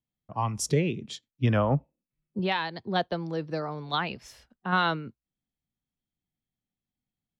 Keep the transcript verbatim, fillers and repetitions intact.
on stage, you know? Yeah, and let them live their own life. Um,